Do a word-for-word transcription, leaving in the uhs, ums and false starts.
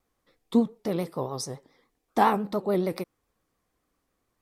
Tutte le cose, tanto quelle che